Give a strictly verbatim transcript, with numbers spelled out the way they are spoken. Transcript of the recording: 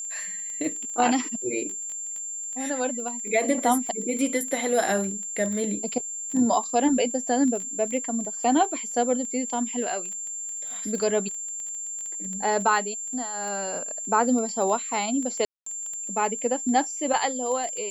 وانا معرفش ليه. وانا برضو بحس بجد بتدي طعم حلو. بتدي تست حلوة قوي، كملي. كمان مؤخرا بقيت بستخدم باب- بابريكا مدخنة، بحسها برضو بتدي طعم حلو قوي، تحفة. بجربيه. آه بعدين آه بعد ما بشوحها يعني بشيلها، وبعد كده في نفس بقى اللي هو